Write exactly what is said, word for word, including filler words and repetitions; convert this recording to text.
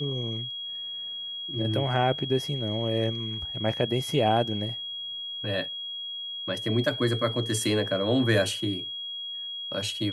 Não é tão Hum, rápido assim, não. É, é mais cadenciado, né? é, mas tem muita coisa para acontecer, né, cara? Vamos ver, acho que, acho que